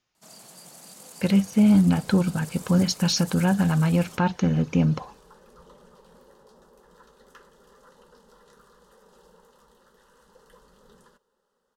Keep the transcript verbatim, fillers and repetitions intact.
Crece en la turba que puede estar saturada la mayor parte del tiempo.